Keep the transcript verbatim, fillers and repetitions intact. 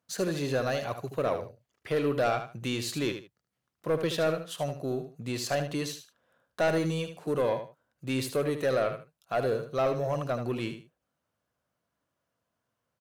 सोरजिजानाय आखुफोराव फेलुदा दि स्लिथ, professor शंकु दि scientist, Tarini खुर दि स्ट'रीटेलार आरो लालमहन गांगुली